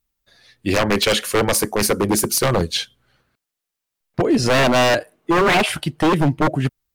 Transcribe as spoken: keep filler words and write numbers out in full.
E realmente acho que foi uma sequência bem decepcionante. Pois é, né? Eu acho que teve um pouco de